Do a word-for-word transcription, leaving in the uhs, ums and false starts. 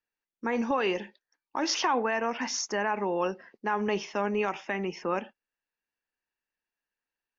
Mae'n hwyr, oes llawer o rhestr ar ôl na wnaethon ni orffen neithiwr?